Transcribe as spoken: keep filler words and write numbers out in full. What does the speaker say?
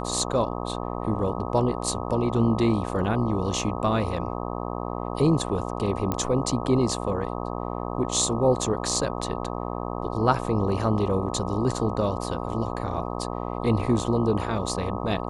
Scott, who wrote the Bonnets of Bonnie Dundee for an annual issued by him. Ainsworth gave him twenty guineas for it, which Sir Walter accepted, but laughingly handed over to the little daughter of Lockhart, in whose London house they had met.